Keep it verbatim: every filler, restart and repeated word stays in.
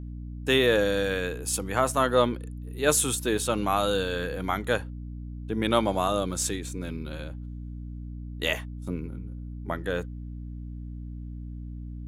det, øh, som vi har snakket om, jeg synes, det er sådan meget øh, manga. Det minder mig meget om at se sådan en, øh, ja, sådan en manga